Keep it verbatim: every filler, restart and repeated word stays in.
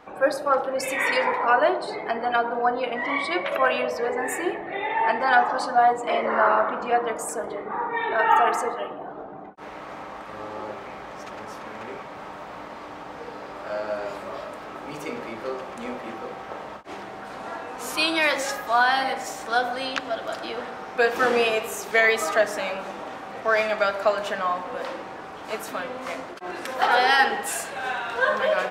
First of all, I'll finish six years of college, and then I'll do one year internship, four years residency, and then I'll specialize in uh, pediatric surgeon, uh, sorry, surgery. Uh, meeting people, new people. Senior is fun, it's lovely. What about you? But for me, it's very stressing, worrying about college and all, but it's fun. Okay. Science. Oh my god.